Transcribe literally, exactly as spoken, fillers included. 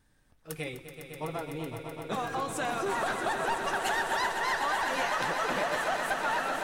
Okay, what about me? Oh, also... also, yeah.